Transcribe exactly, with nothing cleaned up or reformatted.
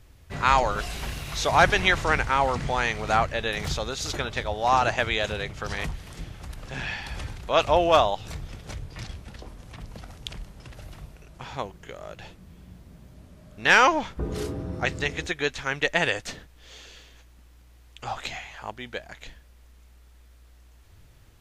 hour. So I've been here for an hour playing without editing, so this is going to take a lot of heavy editing for me. But, oh well. Oh, God. Now, I think it's a good time to edit. Okay, I'll be back.